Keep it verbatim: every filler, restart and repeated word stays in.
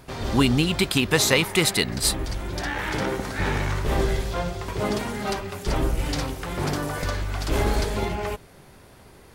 We need to keep a safe distance.